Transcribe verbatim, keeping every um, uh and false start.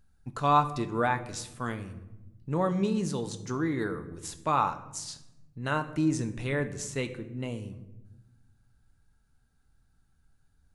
cough did rack his frame, nor measles drear with spots, not these impaired the sacred name.